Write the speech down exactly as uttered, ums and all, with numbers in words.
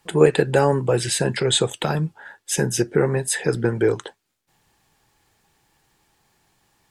It waited down by the centuries of time since the pyramids has been built.